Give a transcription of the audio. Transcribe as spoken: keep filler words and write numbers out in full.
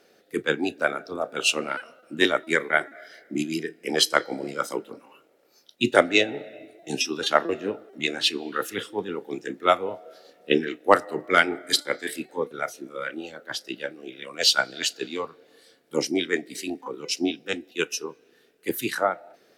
que permitan a toda persona de la tierra vivir en esta comunidad autónoma. Y también, en su desarrollo, viene a ser un reflejo de lo contemplado en el cuarto Plan Estratégico de la Ciudadanía Castellano y Leonesa en el Exterior dos mil veinticinco a dos mil veintiocho, que fija